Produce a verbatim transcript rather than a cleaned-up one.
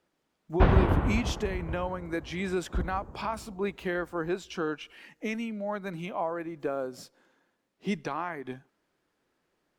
will live each day knowing that Jesus could not possibly care for his church any more than he already does. He died.